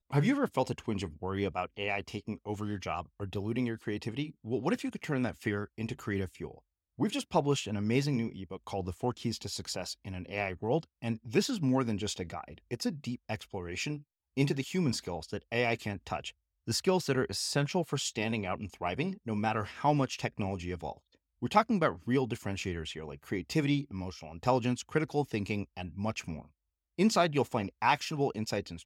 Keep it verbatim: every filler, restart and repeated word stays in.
Have you ever felt a twinge of worry about A I taking over your job or diluting your creativity? Well, what if you could turn that fear into creative fuel? We've just published an amazing new ebook called The Four Keys to Success in an A I World, and this is more than just a guide. It's a deep exploration into the human skills that A I can't touch, the skills that are essential for standing out and thriving, no matter how much technology evolves. We're talking about real differentiators here, like creativity, emotional intelligence, critical thinking, and much more. Inside, you'll find actionable insights and